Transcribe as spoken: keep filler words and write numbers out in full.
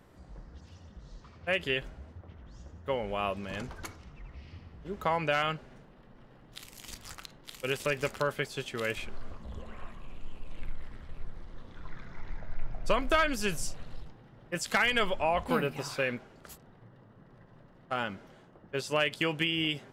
Thank you. Going wild, man. You calm down. But it's like the perfect situation. Sometimes it's it's kind of awkward at the same time. It's like you'll be